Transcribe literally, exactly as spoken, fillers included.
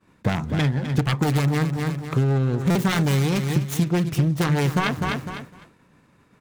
그러니까 네. 이제 바꿔 얘기하면 그 회사 내에 규칙을 빙자해서